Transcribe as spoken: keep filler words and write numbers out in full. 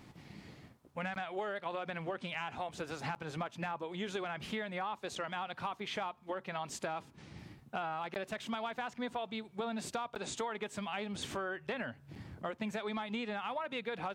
When I'm at work, although I've been working at home, so this doesn't happen as much now, but usually when I'm here in the office or I'm out in a coffee shop working on stuff, uh, I get a text from my wife asking me if I'll be willing to stop at the store to get some items for dinner or things that we might need. And I want to be a good husband.